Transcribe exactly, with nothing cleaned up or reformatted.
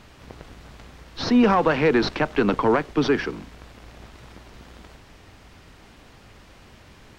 See how the head is kept in the correct position.